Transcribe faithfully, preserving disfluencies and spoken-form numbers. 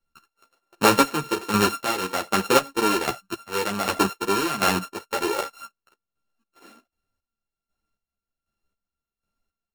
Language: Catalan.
Moltíssims testimonios històrics van ser destruïdes i s'hagueren de reconstruir en anys posteriors.